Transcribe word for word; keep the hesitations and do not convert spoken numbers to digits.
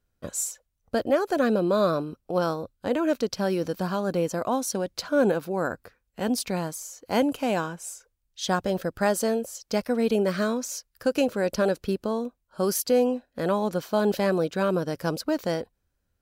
Yes. But now that I'm a mom, well, I don't have to tell you that the holidays are also a ton of work and stress and chaos. Shopping for presents, decorating the house, cooking for a ton of people, hosting, and all the fun family drama that comes with it.